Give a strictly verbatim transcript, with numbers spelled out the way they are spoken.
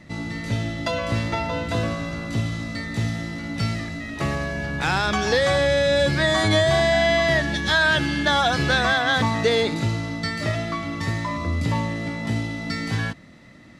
I'm living in another day.